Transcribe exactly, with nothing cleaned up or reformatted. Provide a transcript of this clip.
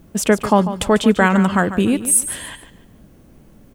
a strip called Torchy Brown and the Heartbeats.